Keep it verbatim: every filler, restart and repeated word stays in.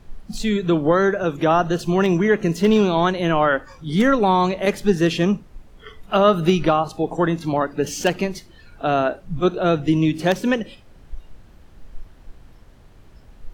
to the Word of God this morning. We are continuing on in our year-long exposition of the Gospel according to Mark, the second uh, book of the New Testament.